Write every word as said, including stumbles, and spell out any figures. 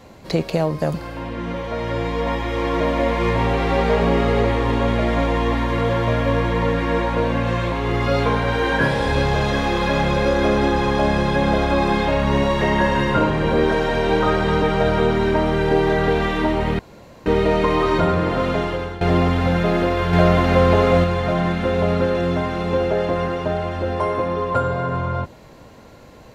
take care of them.